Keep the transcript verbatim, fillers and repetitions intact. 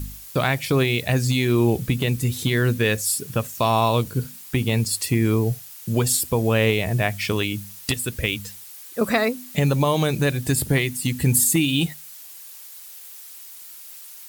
So actually, as you begin to hear this, the fog begins to wisp away and actually dissipate. Okay. And the moment that it dissipates, you can see